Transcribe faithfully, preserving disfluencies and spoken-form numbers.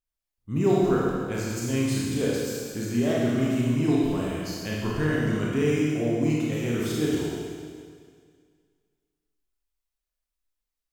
Meal prep, as its name suggests, is the act of making meal plans and preparing them a day or week ahead of schedule.